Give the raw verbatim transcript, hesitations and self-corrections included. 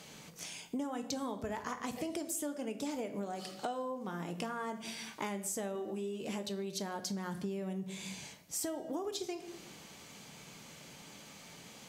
No, I don't, but I, I think I'm still going to get it. And we're like, oh my God. And so we had to reach out to Matthew. And so what would you think?